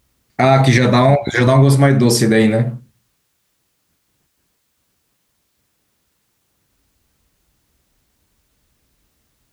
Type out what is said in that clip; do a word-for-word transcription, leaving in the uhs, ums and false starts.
Ah, que já dá um, já dá um gosto mais doce daí, né?